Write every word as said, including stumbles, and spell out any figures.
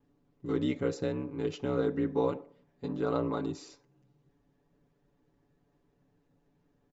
Verde Crescent, National Library Board and Jalan Manis.